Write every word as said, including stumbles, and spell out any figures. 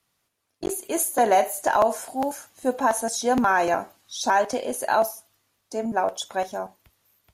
Dies ist der letzte Aufruf für Passagier Maya, schallte es aus dem Lautsprecher.